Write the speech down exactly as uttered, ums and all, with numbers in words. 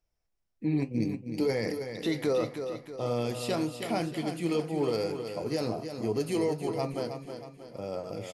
嗯嗯，对，这个呃，像看这个俱乐部的条件了，有的俱乐部他们呃